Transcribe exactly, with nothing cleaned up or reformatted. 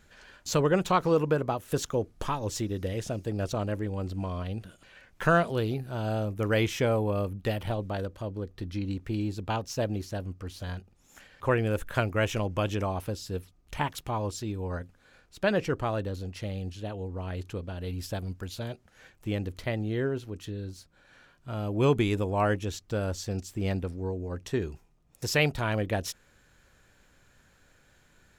So we're going to talk a little bit about fiscal policy today, something that's on everyone's mind. Currently, uh, the ratio of debt held by the public to G D P is about seventy-seven percent. According to the Congressional Budget Office, if tax policy or expenditure policy doesn't change, that will rise to about eighty-seven percent at the end of ten years, which is uh, will be the largest uh, since the end of World War Two. At the same time, we've got